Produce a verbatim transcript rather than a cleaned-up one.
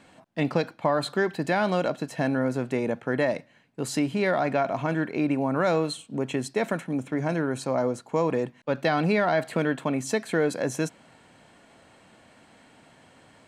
and click Parse Group to download up to ten rows of data per day. You'll see here I got one hundred eighty-one rows, which is different from the three hundred or so I was quoted, but down here I have two hundred twenty-six rows as this